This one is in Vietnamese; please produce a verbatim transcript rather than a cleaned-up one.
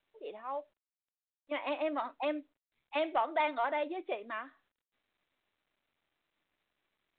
gì đâu. Nhưng em em vẫn em em vẫn đang ở đây với chị mà.